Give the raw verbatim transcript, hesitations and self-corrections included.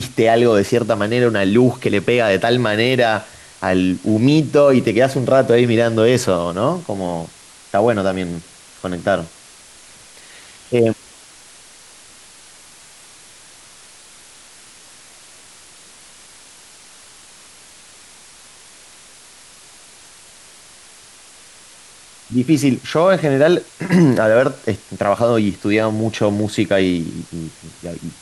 viste algo de cierta manera, una luz que le pega de tal manera al humito y te quedás un rato ahí mirando eso, ¿no? Como está bueno también conectar. Eh, Difícil. Yo en general, al haber eh, trabajado y estudiado mucho música y, y- y-